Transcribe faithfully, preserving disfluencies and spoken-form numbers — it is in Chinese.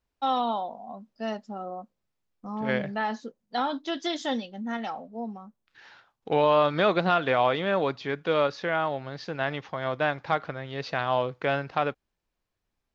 哦，get 了。哦，对。明白是。然后就这事儿，你跟他聊过吗？我没有跟他聊，因为我觉得虽然我们是男女朋友，但他可能也想要跟他的